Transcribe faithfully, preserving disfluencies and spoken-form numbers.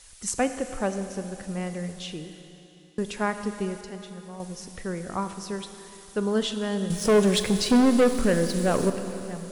Despite the presence of the commander-in-chief, who attracted the attention of all the superior officers, the militiamen and soldiers continued their prayers without looking at him.